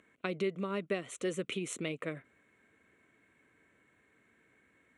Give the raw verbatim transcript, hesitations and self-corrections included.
I did my best as a peacemaker.